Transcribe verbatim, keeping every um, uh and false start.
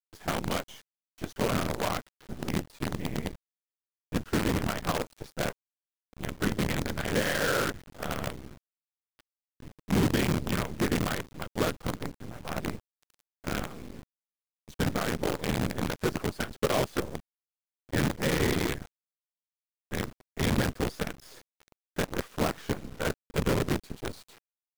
just how much just going on a walk could lead to me improving my health. Just that, you know, breathing in the night air, um, moving, you know, getting my, my blood pumping through my body. Um, it's been valuable in, in the physical sense, but also in a, in a mental sense. That reflection, that ability to just